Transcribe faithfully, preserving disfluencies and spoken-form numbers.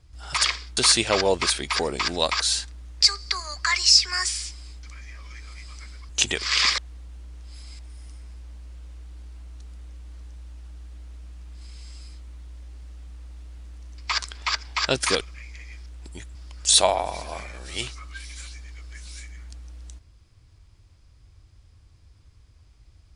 Let's see how well this recording looks. Kidoki. Let's go. Sorry.